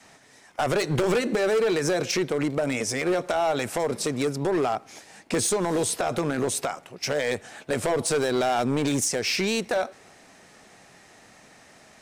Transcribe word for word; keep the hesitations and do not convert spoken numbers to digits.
Avre- dovrebbe avere l'esercito libanese, in realtà le forze di Hezbollah che sono lo Stato nello Stato, cioè le forze della milizia sciita,